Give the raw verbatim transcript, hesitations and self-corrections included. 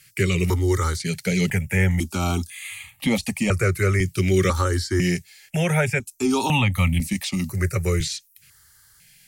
kelalla muurahaisia, jotka ei oikein tee mitään. Työstä kieltäytyä liittyy muurahaisiin. Muurahaiset ei ole ollenkaan niin fiksuja kuin mitä voisi